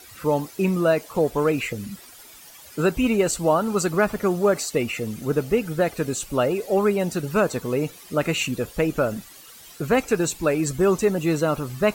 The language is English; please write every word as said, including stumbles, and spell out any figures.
from Imlek Corporation. The P D S one was a graphical workstation with a big vector display oriented vertically like a sheet of paper. Vector displays built images out of vectors